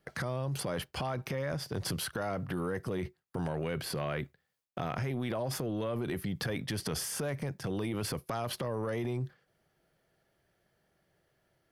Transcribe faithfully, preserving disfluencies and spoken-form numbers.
com slash podcast and subscribe directly from our website. Uh, hey, we'd also love it if you take just a second to leave us a five-star rating